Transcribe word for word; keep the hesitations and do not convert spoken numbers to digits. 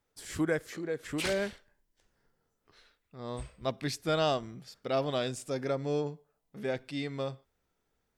Všude, všude, všude. No, napište nám zprávu na Instagramu, v jakým